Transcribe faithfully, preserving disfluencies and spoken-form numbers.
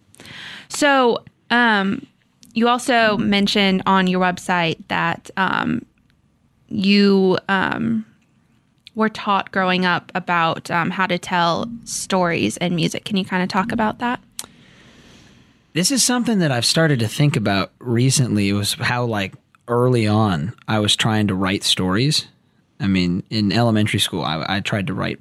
So um, you also mentioned on your website that um, you um, were taught growing up about um, how to tell stories in music. Can you kind of talk about that? This is something that I've started to think about recently. It was how, like, early on I was trying to write stories. I mean, in elementary school, I, I tried to write